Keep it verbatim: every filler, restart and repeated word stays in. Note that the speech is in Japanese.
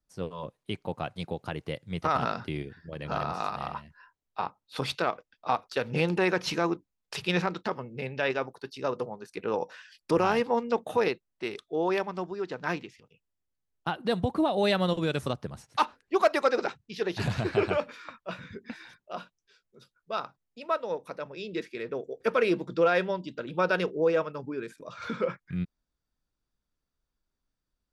そういっこかにこ借りて見てたっていう思い出がありますね。ああ、そしたら、あ、じゃあ年代が違う、関根さんと多分年代が僕と違うと思うんですけど、ドラえもんの声って大山信代じゃないですよね。あ、でも僕は大山信代で育ってます。あ、よかったよかったよかった。一緒だ一緒だ。あ、まあ、今の方もいいんですけれど、やっぱり僕ドラえもんって言ったらいまだに大山信代ですわ。うん